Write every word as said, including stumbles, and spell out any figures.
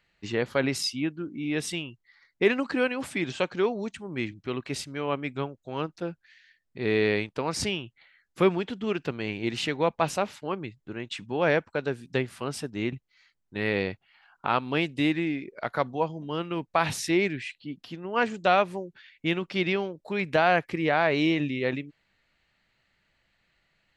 Já é falecido e assim, ele não criou nenhum filho, só criou o último mesmo, pelo que esse meu amigão conta. É, então, assim, foi muito duro também. Ele chegou a passar fome durante boa época da, vi- da infância dele, né? A mãe dele acabou arrumando parceiros que, que não ajudavam e não queriam cuidar, criar ele,